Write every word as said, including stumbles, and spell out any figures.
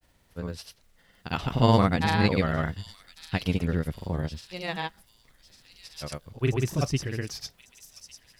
was at home or just video or hiking through the forest. Yeah. So we we still have secrets.